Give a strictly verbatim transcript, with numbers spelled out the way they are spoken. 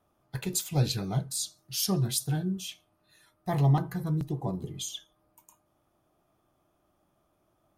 Aquests flagel·lats són estranys per la manca de mitocondris.